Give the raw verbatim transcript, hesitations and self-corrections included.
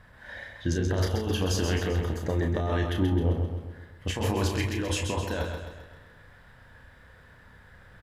je les aime pas trop, tu vois, c'est vrai que quand t'es dans les bars et tout, euh, franchement faut respecter leurs supporters.